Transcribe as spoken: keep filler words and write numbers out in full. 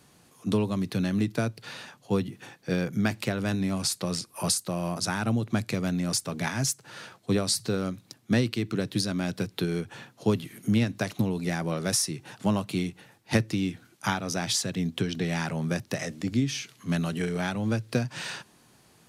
dolog, amit ön említett, hogy meg kell venni azt az, azt az áramot, meg kell venni azt a gázt, hogy azt melyik épületüzemeltető, hogy milyen technológiával veszi. Van, aki heti árazás szerint tőzsdei áron vette eddig is, mert nagyon jó áron vette.